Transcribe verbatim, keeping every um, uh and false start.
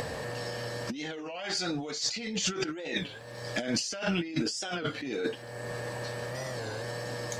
The horizon was tinged with red, and suddenly the sun appeared.